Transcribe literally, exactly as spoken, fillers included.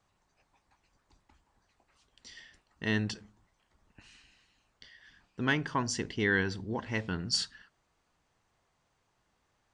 And the main concept here is what happens